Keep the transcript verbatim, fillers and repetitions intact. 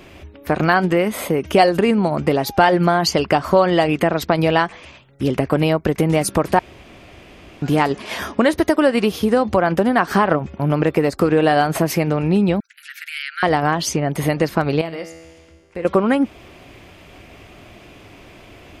Fernández, eh, que al ritmo de las palmas, el cajón, la guitarra española y el taconeo pretende exportar mundial. Un espectáculo dirigido por Antonio Najarro, un hombre que descubrió la danza siendo un niño en la feria de Málaga, sin antecedentes familiares, pero con una